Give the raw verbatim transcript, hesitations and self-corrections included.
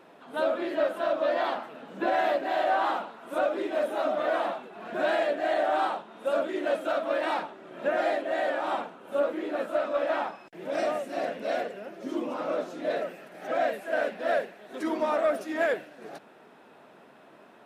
Zabijmy Samoja, D N A! Zabijmy Samoja, D N A! Zabijmy Samoja, D N A! Zabijmy Samoja! P S D, Duma Rosji jest! P S D, Duma Rosji jest!